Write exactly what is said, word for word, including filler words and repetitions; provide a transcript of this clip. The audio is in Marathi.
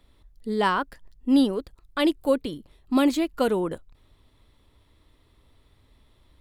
लाख, नियुत आणि कोटी म्हणजे करोड.